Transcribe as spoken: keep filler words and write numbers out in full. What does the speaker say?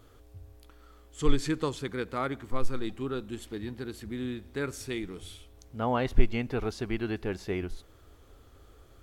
Solicita ao secretário que faça a leitura do expediente recebido de terceiros. Não há expediente recebido de terceiros.